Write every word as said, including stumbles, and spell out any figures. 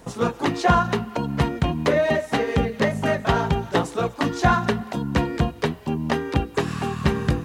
Escucha, ese, ese va, dans le escucha.